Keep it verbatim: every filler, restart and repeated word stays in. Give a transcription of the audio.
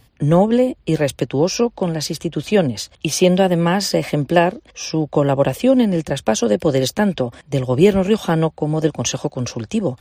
noble y respetuoso con las instituciones, y siendo además ejemplar su colaboración en el traspaso de poderes tanto del gobierno riojano como del Consejo Consultivo.